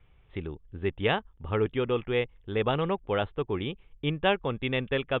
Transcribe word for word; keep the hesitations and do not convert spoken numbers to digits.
ছিলো যেতিয়া ভাৰতীয় দলটোৱে লেবাননক পৰাস্ত কৰি ইণ্টাৰ-কণ্টিনেণ্টেল কাপ